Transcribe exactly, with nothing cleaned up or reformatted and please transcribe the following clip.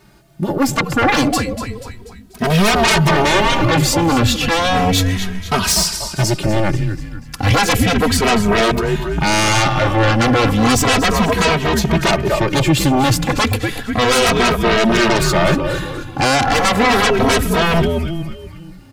What was the point? And how might the meaning of Singleness change us as a community? Uh, here's a few books that I've read uh, over a number of years, and I'd like to encourage you to pick up if you're interested in this topic. I'll read up for a minute or so. Uh, and I've really helped with um,